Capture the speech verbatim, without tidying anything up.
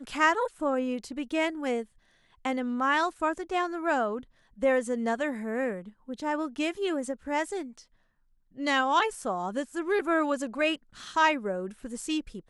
cattle for you to begin with, and a mile farther down the road there is another herd, which I will give you as a present." Now I saw that the river was a great high road for the sea people.